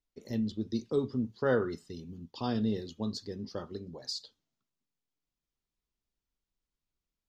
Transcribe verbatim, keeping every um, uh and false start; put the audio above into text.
It ends with the open prairie theme and pioneers once again traveling west.